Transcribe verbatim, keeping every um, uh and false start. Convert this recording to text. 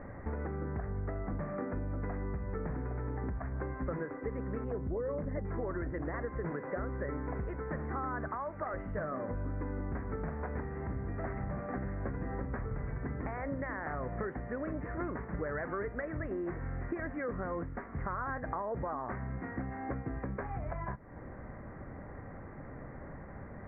From the Civic Media World Headquarters in Madison, Wisconsin, it's the Todd Alva Show. And now, pursuing truth wherever it may lead, here's your host, Todd Alva.